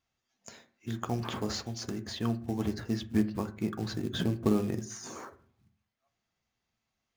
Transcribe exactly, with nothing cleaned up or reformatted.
Il compte soixante sélections pour les treize buts marqués en sélection polonaise.